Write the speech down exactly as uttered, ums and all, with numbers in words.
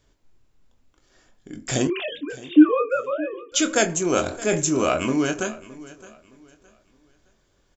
Конечно. Че, как дела? Как дела? Ну это...